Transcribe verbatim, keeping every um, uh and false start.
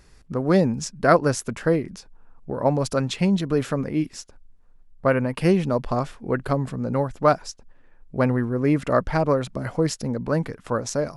The winds, doubtless the trades, were almost unchangeably from the east, but an occasional puff would come from the northwest, when we relieved our paddlers by hoisting a blanket for a sail.